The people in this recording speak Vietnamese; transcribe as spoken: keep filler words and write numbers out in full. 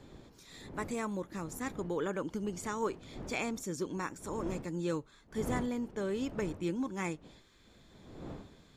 Và theo một khảo sát của Bộ Lao động Thương binh Xã hội, trẻ em sử dụng mạng xã hội ngày càng nhiều, thời gian lên tới bảy tiếng một ngày.